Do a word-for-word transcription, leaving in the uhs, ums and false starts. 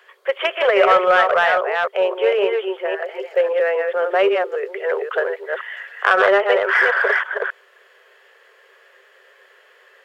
Particularly on light rail, and Judy and Ginta has been doing some amazing work in Auckland, um, and I think